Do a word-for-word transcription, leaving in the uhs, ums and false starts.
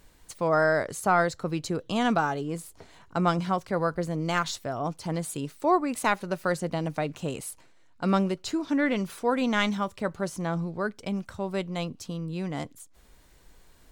for SARS-C o V two antibodies among healthcare workers in Nashville, Tennessee, four weeks after the first identified case. Among the two hundred forty-nine healthcare personnel who worked in COVID nineteen units,